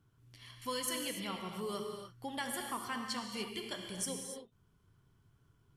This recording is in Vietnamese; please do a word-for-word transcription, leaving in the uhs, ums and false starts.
Với doanh nghiệp nhỏ và vừa cũng đang rất khó khăn trong việc tiếp cận tín dụng.